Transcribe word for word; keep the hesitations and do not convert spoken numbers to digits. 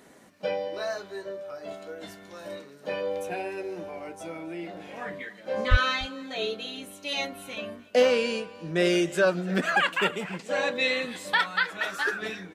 Eleven pipers playing. Ten lords are leaving. Nine ladies dancing. Eight maids of milking. Seven swans swimming.